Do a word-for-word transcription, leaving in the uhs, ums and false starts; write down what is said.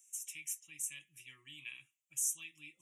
It takes place at The Arena, a slightly